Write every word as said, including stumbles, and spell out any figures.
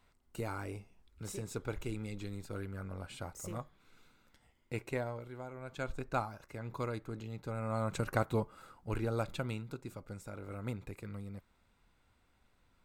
che hai, nel sì. senso perché i miei genitori mi hanno lasciato, sì. no? E che a arrivare a una certa età, che ancora i tuoi genitori non hanno cercato un riallacciamento, ti fa pensare veramente che non gliene...